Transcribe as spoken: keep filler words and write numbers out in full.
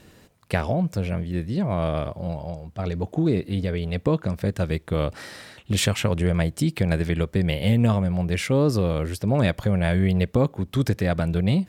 quarante, j'ai envie de dire, euh, on, on parlait beaucoup et, et il y avait une époque en fait avec euh, les chercheurs du M I T qu'on a développé mais énormément de choses euh, justement, et après on a eu une époque où tout était abandonné